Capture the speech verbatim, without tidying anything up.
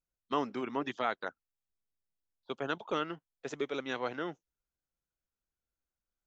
Mão dura, mão de vaca. Sou pernambucano. Percebeu pela minha voz, não?